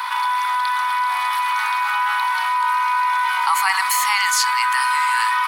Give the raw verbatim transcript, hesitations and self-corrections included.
Auf einem Felsen in der Höhe